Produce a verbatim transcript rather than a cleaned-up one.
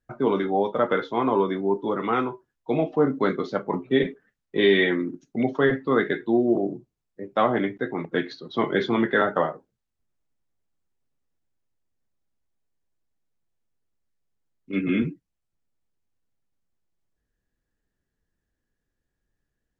o lo dibujó otra persona o lo dibujó tu hermano? ¿Cómo fue el cuento? O sea, ¿por qué? eh, ¿cómo fue esto de que tú estabas en este contexto? Eso, eso no me queda claro. Ujú.